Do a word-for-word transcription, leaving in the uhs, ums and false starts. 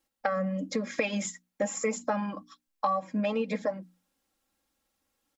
um, to face the system of many different